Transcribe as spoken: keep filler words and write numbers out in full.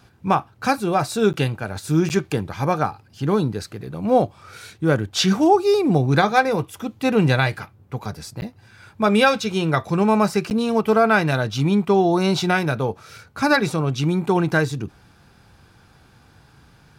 まあ数は数件から数十件と幅が広いんですけれども、いわゆる地方議員も裏金を作ってるんじゃないかとかですね、まあ、宮内議員がこのまま責任を取らないなら自民党を応援しないなど、かなりその自民党に対する